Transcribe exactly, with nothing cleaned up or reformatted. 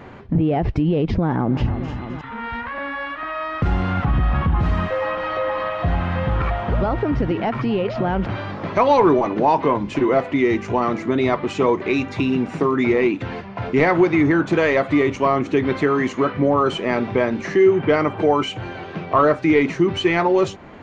The F D H Lounge. Welcome to the F D H Lounge. Hello, everyone. Welcome to F D H Lounge, mini episode eighteen thirty-eight. You have with you here today F D H Lounge dignitaries Rick Morris and Ben Chu. Ben, of course, our F D H Hoops analyst.